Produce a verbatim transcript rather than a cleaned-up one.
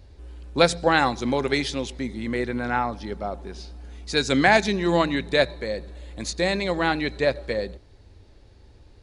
Les Brown's a motivational speaker. He made an analogy about this. He says, imagine you're on your deathbed, and standing around your deathbed